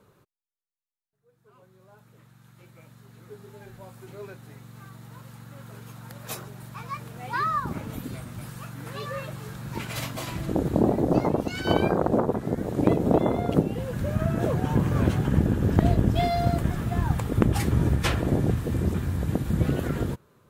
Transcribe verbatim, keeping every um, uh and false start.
Possibility.